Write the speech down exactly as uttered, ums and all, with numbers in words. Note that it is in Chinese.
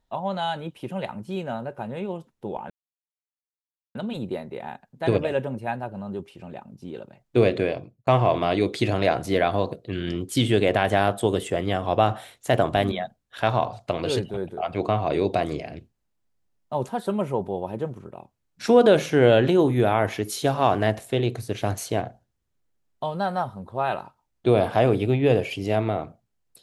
然后呢，你劈成两季呢，那感觉又短那么一点点，但是为对了挣钱，他可能就劈成两季了呗。对对，刚好嘛，又劈成两季，然后嗯，继续给大家做个悬念，好吧？再等半年，嗯，还好，等的时间对对对。不长，就刚好有半年。哦，他什么时候播？我还真不知道。说的是六月二十七号 Netflix 上线，哦，那那很快了。对，还有一个月的时间嘛。